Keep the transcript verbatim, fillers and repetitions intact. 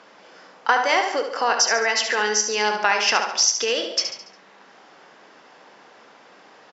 Are there food courts or restaurants near Bishopsgate?